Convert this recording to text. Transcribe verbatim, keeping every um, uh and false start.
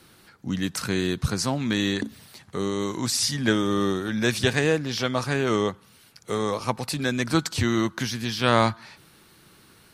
où il est très présent, mais euh, aussi le, la vie réelle. Et j'aimerais euh, euh, rapporter une anecdote que, que j'ai déjà